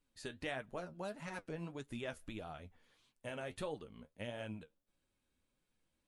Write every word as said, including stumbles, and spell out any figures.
He said, Dad, what, what happened with the F B I? And I told him, and